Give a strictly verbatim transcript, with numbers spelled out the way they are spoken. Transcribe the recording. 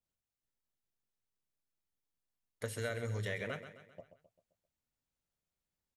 दस हजार में हो जाएगा ना?